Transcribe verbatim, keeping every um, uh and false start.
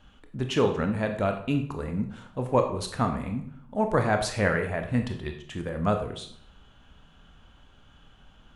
The children had got inkling of what was coming, or perhaps Harry had hinted it to their mothers.